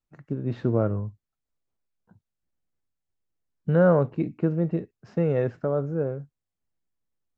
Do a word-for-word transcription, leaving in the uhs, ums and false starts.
Aqui diz Subaru. Não, aqui, aqui eu devia ter... Sim, é isso que estava a dizer.